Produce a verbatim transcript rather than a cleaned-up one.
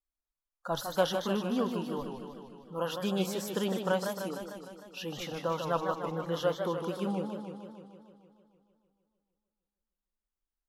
Кажется, даже полюбил ее, но рождение сестры не простил. Женщина должна была принадлежать только ему.